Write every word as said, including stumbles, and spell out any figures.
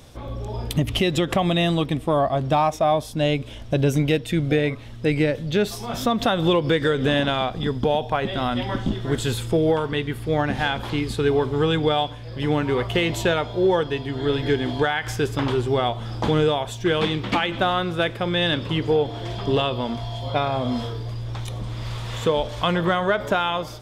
If kids are coming in looking for a docile snake that doesn't get too big, they get just sometimes a little bigger than uh, your ball python, which is four, maybe four and a half feet. So they work really well if you want to do a cage setup, or they do really good in rack systems as well. One of the Australian pythons that come in, and people love them. Um, so underground reptiles.